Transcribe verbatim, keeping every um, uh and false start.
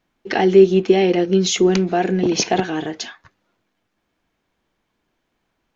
Horrek alde egitea eragin zuen barne liskar garratza.